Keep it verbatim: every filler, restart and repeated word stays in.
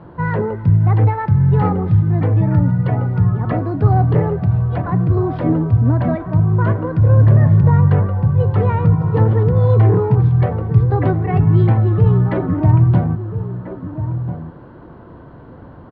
Тогда во всем уж разберусь. Я буду добрым и послушным, но только папу трудно ждать, ведь я им все же не игрушка, чтобы в родителей играть.